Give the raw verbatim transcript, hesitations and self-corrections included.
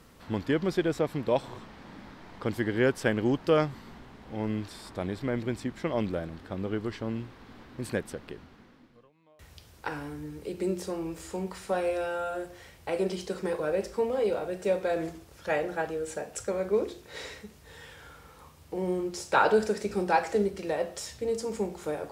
montiert man sich das auf dem Dach, konfiguriert seinen Router und dann ist man im Prinzip schon online und kann darüber schon ins Netzwerk gehen. Ähm, ich bin zum Funkfeuer eigentlich durch meine Arbeit gekommen. Ich arbeite ja beim Freien Radio Salzkammergut. Und dadurch, durch die Kontakte mit den Leuten, bin ich zum Funkfeuer gekommen.